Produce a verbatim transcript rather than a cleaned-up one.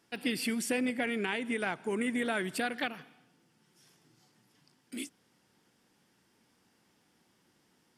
ती शिवसैनिकांनी नाही दिला, कोणी दिला विचार करा.